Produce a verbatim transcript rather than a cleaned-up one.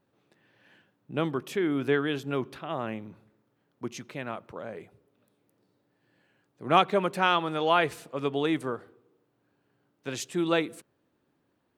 Number two, there is no time which you cannot pray. There will not come a time in the life of the believer that it's too late.